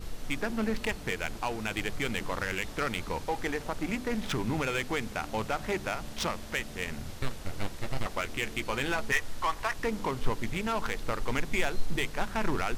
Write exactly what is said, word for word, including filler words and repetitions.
citándoles que accedan a una dirección de correo electrónico o que les faciliten su número de cuenta o tarjeta, sospechen. Para cualquier tipo de enlace, contacten con su oficina o gestor comercial de Caja Rural